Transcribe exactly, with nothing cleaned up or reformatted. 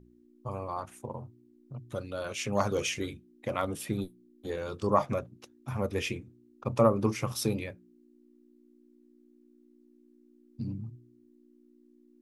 اه عارفه. كان ألفين وواحد وعشرين كان عامل فيه دور احمد احمد لاشين. كان طالع بدور شخصين يعني. مم.